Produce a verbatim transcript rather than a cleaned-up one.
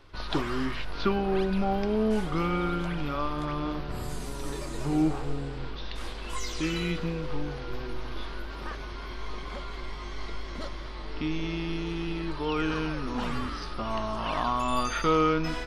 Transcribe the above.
Durch zum Morgen, ja. Wuhus, Riesenwuhus. Die wollen uns verarschen.